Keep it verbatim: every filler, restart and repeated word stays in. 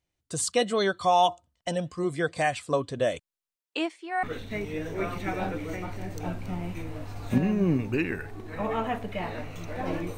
to schedule your call and improve your cash flow today. If you're... Okay. Mmm, beer. Oh, I'll have the gallon, please.